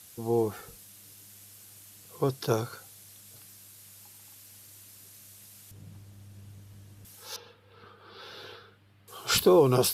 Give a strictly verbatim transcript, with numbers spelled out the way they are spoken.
Вот. Вот так. Что у нас